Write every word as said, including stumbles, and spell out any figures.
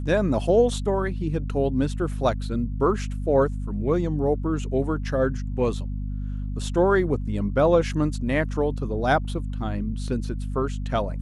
Then the whole story he had told Mister Flexen burst forth from William Roper's overcharged bosom, the story with the embellishments natural to the lapse of time since its first telling.